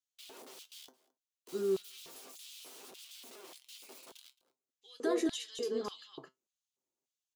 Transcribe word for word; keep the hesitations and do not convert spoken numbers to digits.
嗯，我当时觉得挺好看。